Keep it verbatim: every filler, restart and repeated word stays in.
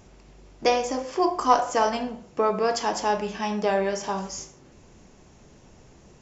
There IS A Food Court Selling Bubur Cha Cha behind Darrell's House